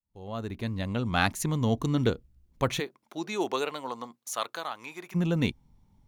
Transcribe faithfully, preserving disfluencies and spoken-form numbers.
പോവാതിരിക്കാൻ ഞങ്ങൾ മാക്സിമം നോക്കുന്നുണ്ട്, പക്ഷേ പുതിയ ഉപകരണങ്ങളൊന്നും സർക്കാർ അംഗീകരിക്കുന്നില്ലെന്നേ.